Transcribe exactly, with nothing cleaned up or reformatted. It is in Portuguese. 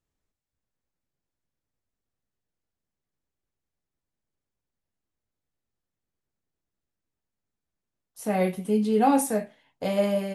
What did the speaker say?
Certo, entendi. Nossa,